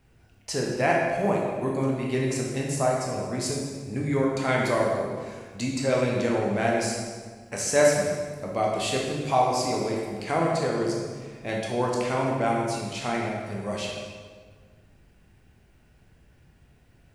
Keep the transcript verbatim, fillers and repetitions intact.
To that point, we're going to be getting some insights on a recent New York Times article detailing General Mattis' assessment about the shifting policy away from counterterrorism and towards counterbalancing China and Russia.